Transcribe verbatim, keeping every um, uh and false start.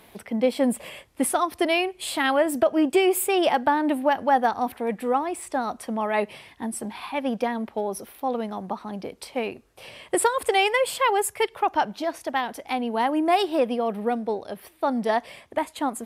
Conditions this afternoon, showers, but we do see a band of wet weather after a dry start tomorrow and some heavy downpours following on behind it too. This afternoon, those showers could crop up just about anywhere. We may hear the odd rumble of thunder. The best chance of